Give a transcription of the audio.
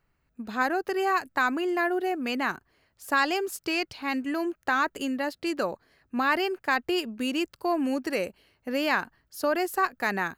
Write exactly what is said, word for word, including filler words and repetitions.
ᱵᱷᱟᱨᱚᱛ ᱨᱮᱭᱟᱜ ᱛᱟᱢᱤᱞᱱᱟᱲᱩ ᱨᱮ ᱢᱮᱱᱟᱜ ᱥᱟᱞᱮᱢ ᱥᱴᱮᱴ ᱦᱮᱱᱰᱞᱩᱢ ᱛᱟᱸᱛ ᱤᱱᱰᱟᱥᱴᱨᱤ ᱫᱚ ᱢᱟᱨᱮᱱ ᱠᱟᱹᱴᱤᱡ ᱵᱤᱨᱤᱛ ᱠᱚ ᱢᱩᱫᱽᱨᱮ ᱨᱮᱭᱟᱜ ᱥᱚᱨᱮᱥᱟᱜ ᱠᱟᱱᱟ ᱾